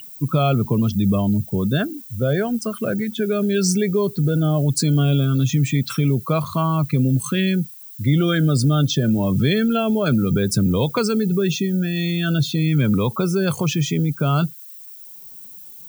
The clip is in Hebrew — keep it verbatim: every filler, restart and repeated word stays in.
קהל וכל מה שדיברנו קודם, והיום צריך להגיד שגם יש זליגות בין הערוצים האלה, אנשים שהתחילו ככה כמומחים, גילו עם הזמן שהם אוהבים לעמוד, הם לא, בעצם לא כזה מתביישים אנשים, הם לא כזה חוששים מקהל,